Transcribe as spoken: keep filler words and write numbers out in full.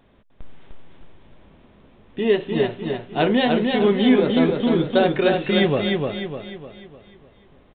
Песня. Армяне всего мира танцуют так красиво.